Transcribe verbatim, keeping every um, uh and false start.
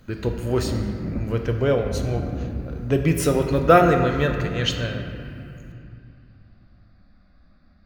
топ восемь вэ тэ бэ он смог добиться вот на данный момент, конечно,